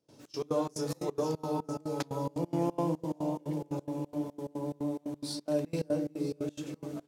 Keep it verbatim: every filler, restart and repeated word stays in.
جدا ز خدا علی علی